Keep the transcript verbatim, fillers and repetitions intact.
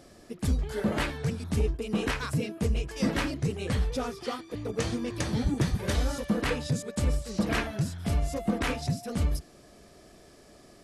The Duke girl, when you dip in it, it's infinite, you're pimping it. Jaws drop it the way you make it move, girl. So curvaceous with twists and turns, so flirtatious till lips.